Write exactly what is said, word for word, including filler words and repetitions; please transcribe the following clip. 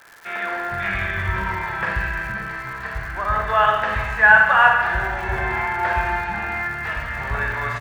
Quando a luz se apagou.